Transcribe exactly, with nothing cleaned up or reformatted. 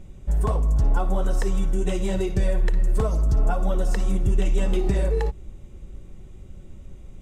Flow, I wanna see you do that yummy bear. Flow, I wanna see you do that yummy bear.